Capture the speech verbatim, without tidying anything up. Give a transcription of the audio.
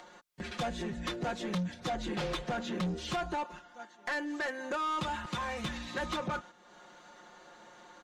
Touch it, touch it, touch it, touch it. Shut up and bend over. I let your back.